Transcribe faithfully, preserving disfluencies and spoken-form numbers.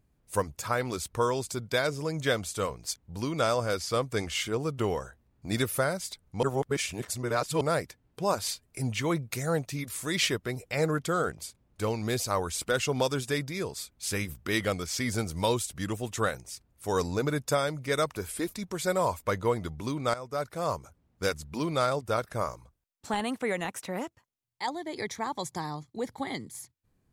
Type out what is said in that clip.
From timeless pearls to dazzling gemstones, Blue Nile has something she'll adore. Need it fast? Night. Plus, enjoy guaranteed free shipping and returns. Don't miss our special Mother's Day deals. Save big on the season's most beautiful trends. For a limited time, get up to fifty percent off by going to Blue Nile dot com. That's Blue Nile dot com. Planning for your next trip? Elevate your travel style with Quince.